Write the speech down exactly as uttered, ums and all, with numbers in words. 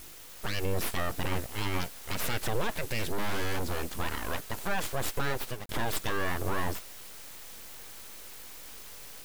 random stuff, and I, uh, I said, so look at these morons on Twitter. Look, the first response to the Coast Guard was,